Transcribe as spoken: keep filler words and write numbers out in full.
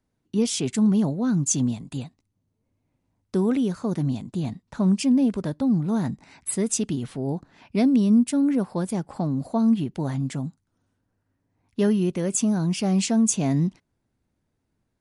也始终没有忘记缅甸。独立后的缅甸，统治内部的动乱此起彼伏，人民终日活在恐慌与不安中。由于德钦昂山生前